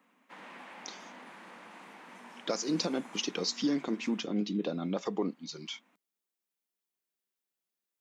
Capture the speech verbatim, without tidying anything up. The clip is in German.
Das Internet besteht aus vielen Computern, die miteinander verbunden sind.